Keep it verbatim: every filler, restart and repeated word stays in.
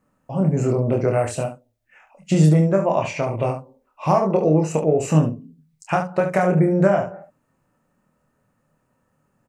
Allahın hüzurunda görərsə, gizlində və aşkarda, harda olursa olsun, hətta qəlbində